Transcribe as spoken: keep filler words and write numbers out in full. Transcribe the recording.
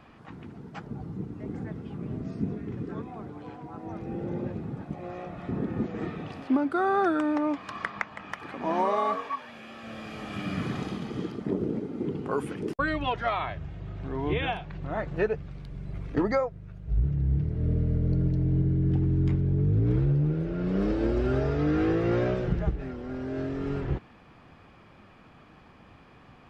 My girl. Come on. Perfect. Rear wheel drive. Rear wheel yeah. Drive. All right, hit it. Here we go.